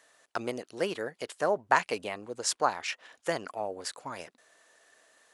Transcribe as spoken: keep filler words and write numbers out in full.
A minute later, it fell back again with a splash. Then all was quiet.